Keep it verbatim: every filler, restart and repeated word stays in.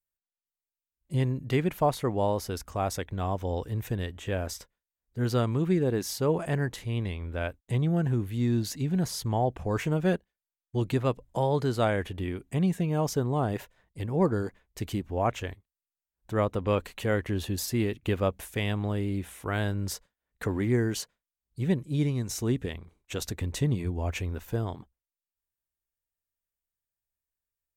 In David Foster Wallace's classic novel, Infinite Jest, there's a movie that is so entertaining that anyone who views even a small portion of it will give up all desire to do anything else in life in order to keep watching. Throughout the book, characters who see it give up family, friends, careers, even eating and sleeping just to continue watching the film.